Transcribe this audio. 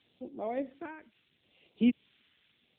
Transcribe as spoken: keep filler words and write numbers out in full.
My wife's back. He